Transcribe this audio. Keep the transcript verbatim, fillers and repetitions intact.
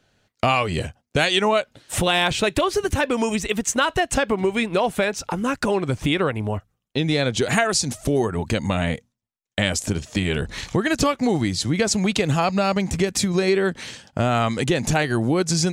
Oh, yeah. That, you know what? Flash. Like, those are the type of movies. If it's not that type of movie, no offense, I'm not going to the theater anymore. Indiana Jones. Harrison Ford will get my ass to the theater. We're going to talk movies. We got some weekend hobnobbing to get to later. Um, again, Tiger Woods is in